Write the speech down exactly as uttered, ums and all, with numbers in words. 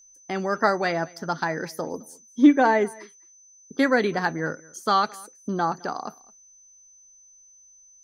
and work our way up to the higher solds. You guys, get ready to have your socks knocked off.